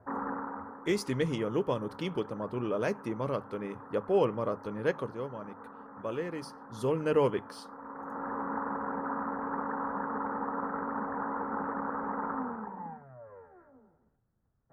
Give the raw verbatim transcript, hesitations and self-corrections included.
Eesti mehi on lubanud kimbutama tulla Läti maratoni ja poolmaratoni rekordi omanik Valeris Zolneroviks.